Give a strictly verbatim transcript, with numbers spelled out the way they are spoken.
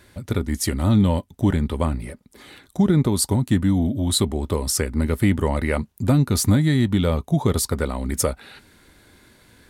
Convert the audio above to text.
Tradicionalno kurentovanje. Kurentov skok je bil v soboto sedmega februarja, dan kasneje je bila kuharska delavnica.